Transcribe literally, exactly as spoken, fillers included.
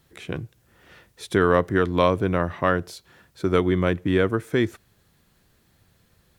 Stir up your love in our hearts so that we might be ever faithful